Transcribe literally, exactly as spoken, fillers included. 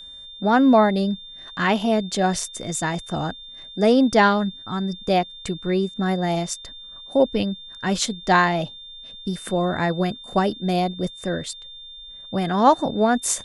One morning, I had just, as I thought, lain down on the deck to breathe my last, hoping I should die before I went quite mad with thirst, when all at once